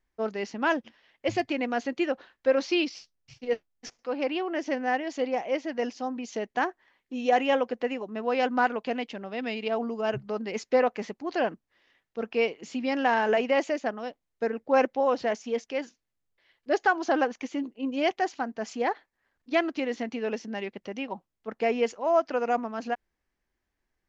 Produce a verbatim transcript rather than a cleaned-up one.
de ese mal. Ese tiene más sentido, pero sí, si escogería un escenario sería ese del zombie Z y haría lo que te digo, me voy al mar, lo que han hecho, ¿no ve? Me iría a un lugar donde espero que se pudran, porque si bien la, la idea es esa, ¿no ve? Pero el cuerpo, o sea, si es que es, no estamos hablando, es que si esta es fantasía, ya no tiene sentido el escenario que te digo, porque ahí es otro drama más largo.